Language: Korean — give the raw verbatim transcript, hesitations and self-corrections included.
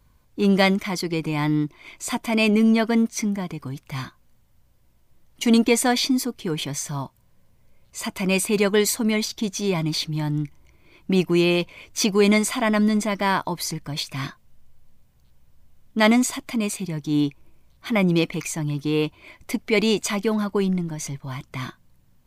인간 가족에 대한 사탄의 능력은 증가되고 있다. 주님께서 신속히 오셔서 사탄의 세력을 소멸시키지 않으시면 미구의 지구에는 살아남는 자가 없을 것이다. 나는 사탄의 세력이 하나님의 백성에게 특별히 작용하고 있는 것을 보았다.